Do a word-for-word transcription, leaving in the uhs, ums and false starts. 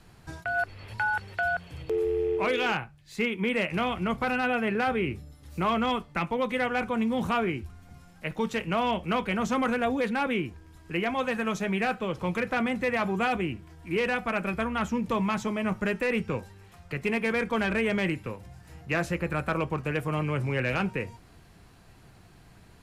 Oiga, sí, mire, no, no es para nada del Labi. No, no, tampoco quiero hablar con ningún Javi. Escuche, no, no, que no somos de la U E S Navi. Le llamo desde los Emiratos, concretamente de Abu Dhabi. Y era para tratar un asunto más o menos pretérito, que tiene que ver con el rey emérito. Ya sé que tratarlo por teléfono no es muy elegante.